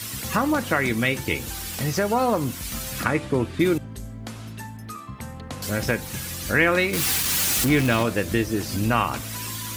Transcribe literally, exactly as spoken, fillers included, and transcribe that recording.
how much are you making? And he said, well, I'm high school student. And I said, really? You know that this is not